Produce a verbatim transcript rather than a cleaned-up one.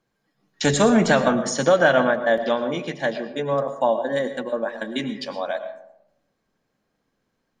چطور میتوان به صدا درآمد در جامعه‌ای که تجربه ما را فاقد اعتبار و حقیر می‌شمارد؟